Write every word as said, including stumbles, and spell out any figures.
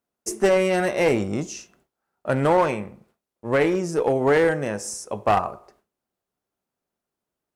this day and age, annoying, raise awareness about.